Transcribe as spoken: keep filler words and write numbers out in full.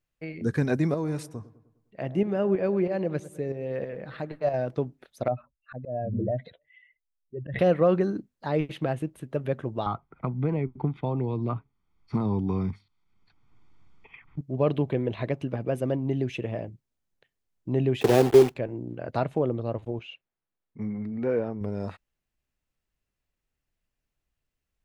ده كان قديم قوي يا اسطى. قديم قوي قوي يعني، بس آه، حاجه توب بصراحه، حاجه من مم. الاخر. تخيل راجل عايش مع ست ستات بياكلوا بعض، ربنا يكون في عونه والله. اه والله. وبرضه كان من الحاجات اللي بحبها زمان نيلي وشريهان. نيلي وشريهان دول كان تعرفوا ولا ما تعرفوش؟ مم، لا يا عم انا